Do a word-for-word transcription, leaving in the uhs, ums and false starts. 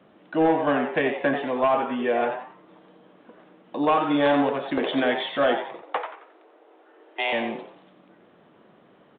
go over and pay attention to a lot of the uh, a lot of the animals I see with genetic stripe, and